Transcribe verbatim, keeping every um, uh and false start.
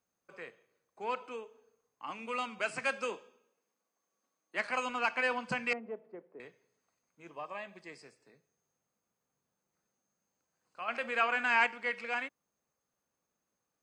court అంగుళం బెసగద్దు, ఎక్కడదున్నది అక్కడే ఉంచండి అని చెప్పి చెప్తే మీరు బదలాయింపు చేసేస్తే, కాబట్టి మీరు ఎవరైనా అడ్వకేట్లు కానీ